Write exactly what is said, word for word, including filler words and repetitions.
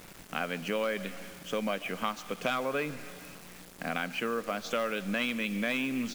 I've enjoyed so much your hospitality, and I'm sure if I started naming names,